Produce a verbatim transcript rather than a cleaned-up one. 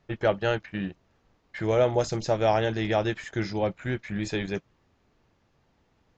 hyper bien. Et puis, puis voilà, moi ça me servait à rien de les garder puisque je jouerais plus. Et puis lui, ça lui faisait